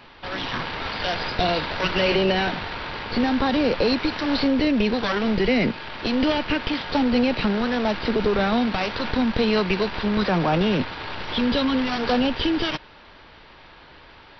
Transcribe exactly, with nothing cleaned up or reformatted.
지난 팔 일 에이피통신 등 미국 언론들은 인도와 파키스탄 등의 방문을 마치고 돌아온 마이크 폼페이오 미국 국무장관이 김정은 위원 간의 친절